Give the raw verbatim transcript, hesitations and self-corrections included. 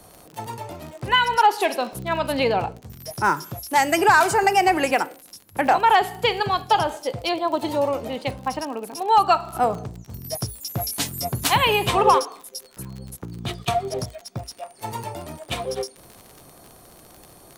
എന്നാ അമ്മ റെസ്റ്റ് എടുത്തോ, ഞാൻ മൊത്തം ചെയ്തോളാം. ആ എന്തെങ്കിലും ആവശ്യം ഉണ്ടെങ്കിൽ എന്നെ വിളിക്കണം കേട്ടോ. അമ്മ റെസ്റ്റ്, ഇന്ന് മൊത്തം റെസ്റ്റ്. അയ്യോ ഞാൻ കൊച്ചിന് ചോറ് ഭക്ഷണം കൊടുക്കണം. അമ്മ നോക്കോ. ഓ ഏ സ്കൂൾ പോവാം.